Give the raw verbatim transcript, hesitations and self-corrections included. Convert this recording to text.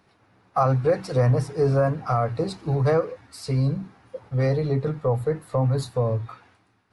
Albrecht Rennes is an artist who have seen very little profit from his work.